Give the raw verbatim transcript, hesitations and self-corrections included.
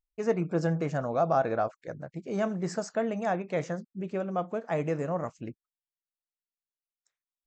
कैसे रिप्रेजेंटेशन होगा bar graph के अंदर, ठीक है। ये हम डिस्कस कर लेंगे आगे क्वेश्चन भी, केवल मैं आपको एक आइडिया दे रहा हूँ रफली।